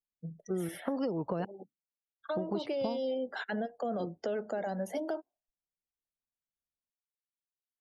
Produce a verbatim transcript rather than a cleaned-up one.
음. 한국에 올 거야? 어 보고 싶어? '한국에 가는 건 어떨까.'라는 생각